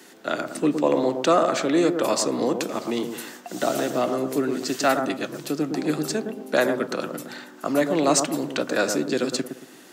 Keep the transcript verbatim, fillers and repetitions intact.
ফুল follow মোডটা আসলেই একটা অসম mode. আপনি ডানে বামে উপরে নিচে চারদিকে চতুর্দিকে হচ্ছে প্যান করতে পারবেন। আমরা এখন লাস্ট মোডটাতে আছি, যেটা হচ্ছে